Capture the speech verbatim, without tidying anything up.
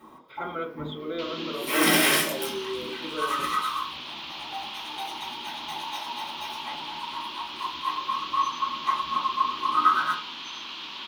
حمّلك مسؤولية مثلًا أو كده.